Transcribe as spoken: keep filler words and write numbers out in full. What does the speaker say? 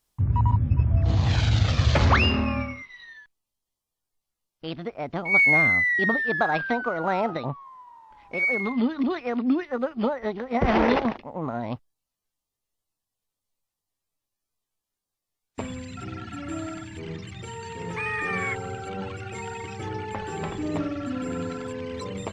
Don't look now, but I think we're landing. Oh my.